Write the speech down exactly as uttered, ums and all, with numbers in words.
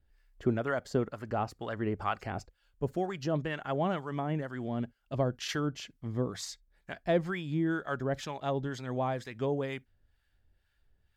to another episode of the Gospel Everyday Podcast. Before we jump in, I want to remind everyone of our church verse. Now, every year, our directional elders and their wives, they go away